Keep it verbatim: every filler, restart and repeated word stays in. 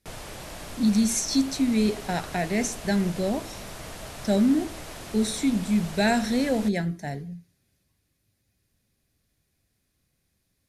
Il est situé à à l'est d'Angkor Thom, au sud du Barré oriental.